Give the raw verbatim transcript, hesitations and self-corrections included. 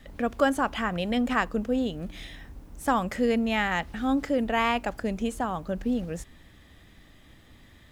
รบกวนสอบถามนิดนึงค่ะคุณผู้หญิงสองคืนเนี่ยห้องคืนแรกกับคืนที่สองคุณผู้หญิงรู้สึก